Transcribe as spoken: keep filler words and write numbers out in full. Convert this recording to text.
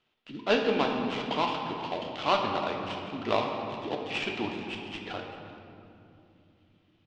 Im allgemeinen Sprachgebrauch tragende Eigenschaft im Glas ist die optische Durchsichtigkeit.